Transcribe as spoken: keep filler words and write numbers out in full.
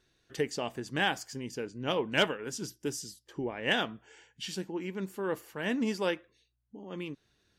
takes off his masks and he says, no, never. This is, this is who I am. And she's like, well, even for a friend? He's like, well, I mean,